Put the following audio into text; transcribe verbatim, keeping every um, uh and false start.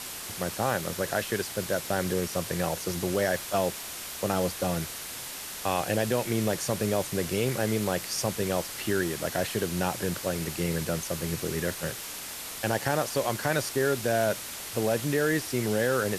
with my time. I was like, I should have spent that time doing something else. This is the way I felt when I was done. Uh, and I don't mean like something else in the game. I mean like something else, period. Like I should have not been playing the game and done something completely different. And I kind of, so I'm kind of scared that the legendaries seem rare and it